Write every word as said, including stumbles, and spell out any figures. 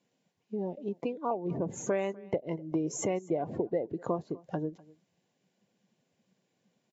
Yeah, eating out with a friend that and they send their food back because it doesn't